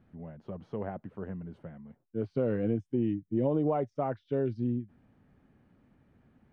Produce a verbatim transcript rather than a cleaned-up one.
went. So I'm so happy for him and his family. Yes, sir. And it's the the only White Sox jersey